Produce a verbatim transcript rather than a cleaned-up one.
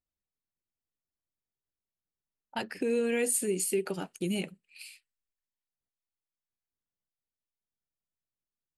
아, 그럴 수 있을 것 같긴 해요.